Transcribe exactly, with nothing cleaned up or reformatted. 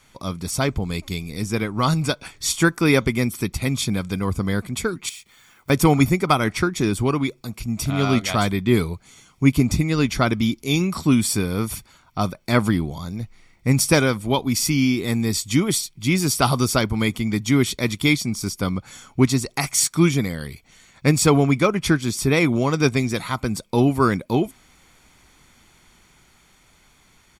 of disciple making is that it runs strictly up against the tension of the North American church. Right? So when we think about our churches, what do we continually uh, try to do? We continually try to be inclusive of everyone instead of what we see in this Jewish Jesus-style disciple making, the Jewish education system, which is exclusionary. And so when we go to churches today, one of the things that happens over and over